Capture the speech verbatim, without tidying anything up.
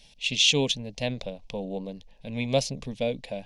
She's short in the temper, poor woman, and we mustn't provoke her.